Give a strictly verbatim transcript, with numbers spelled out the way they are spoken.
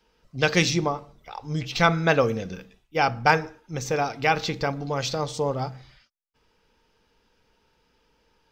Nakajima ya, mükemmel oynadı. Ya ben mesela gerçekten bu maçtan sonra